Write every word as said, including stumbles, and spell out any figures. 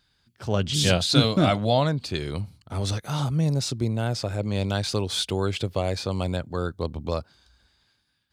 kludgy. Yeah. So I wanted to. I was like, oh, man, this would be nice. I'll have me a nice little storage device on my network, blah, blah, blah.